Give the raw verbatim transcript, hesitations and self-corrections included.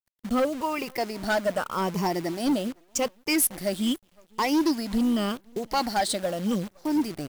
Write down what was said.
ಭೌಗೋಳಿಕ ವಿಭಾಗದ ಆಧಾರದ ಮೇಲೆ ಛತ್ತೀಸ್ಗಢಿ ಐದು ವಿಭಿನ್ನ ಉಪಭಾಷೆಗಳನ್ನು ಹೊಂದಿದೆ.